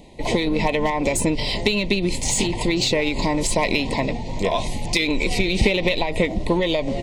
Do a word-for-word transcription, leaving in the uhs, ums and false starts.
crew we had around us, and being a B B C Three show, you kind of slightly kind of yeah. off doing, if you, you feel a bit like a gorilla